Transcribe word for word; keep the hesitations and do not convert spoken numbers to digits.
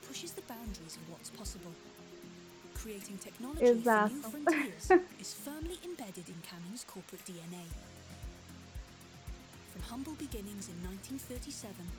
pushes the boundaries of what's possible. Creating technology Exato. For new frontiers is firmly embedded in Canon's corporate D N A. From humble beginnings in nineteen thirty-seven